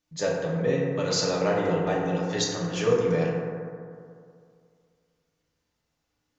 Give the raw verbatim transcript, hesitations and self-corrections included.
Ja també per a celebrar-hi el ball de la festa major d'hivern.